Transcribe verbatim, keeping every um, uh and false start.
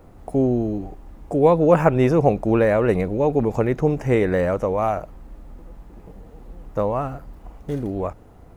กูกูว่ากูก็ทำดีสุดของกูแล้วอะไรเงี้ยกูว่ากูเป็นคนที่ทุ่มเทแล้วแต่ว่าแต่ว่าไม่รู้อะ